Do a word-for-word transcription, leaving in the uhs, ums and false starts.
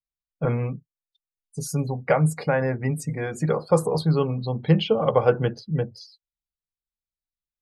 Ähm, das sind so ganz kleine, winzige sieht auch fast aus wie so 'n so 'n Pinscher, aber halt mit mit